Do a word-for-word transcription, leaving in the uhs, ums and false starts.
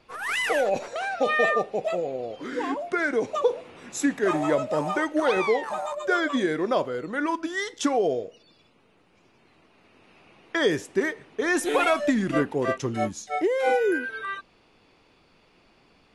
Oh, oh, oh, oh. Pero si querían pan de huevo, debieron habérmelo dicho. Este es para ti, Recorcholis.